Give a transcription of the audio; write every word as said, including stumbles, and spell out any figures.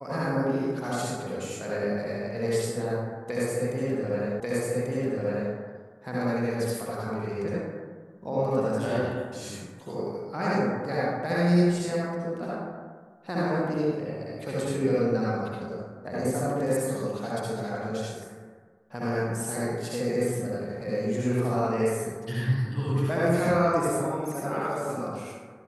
O hemen bir karşı çıkıyor. Böyle e, eleştirilen, destekleyici de böyle, destekleyici de böyle hemen negatif bakan biriydi. Onda da tabii aynen yani ben yeni bir şey yaptığımda hemen bir e, kötü bir yönden bakıyordu. Yani insan bir destek olur, kaç yıllık arkadaşız. Hemen sen şey değilsin böyle, e, yürü falan değilsin. Ben bir karar aldıysam onun sen arkasında olur.